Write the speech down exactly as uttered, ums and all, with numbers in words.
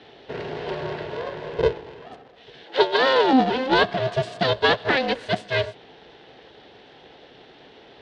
Hello, and welcome to Stop Offering Assistance.